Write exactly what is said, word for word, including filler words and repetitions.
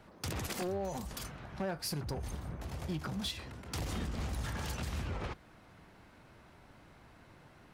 おお、早くするといいかもしれん。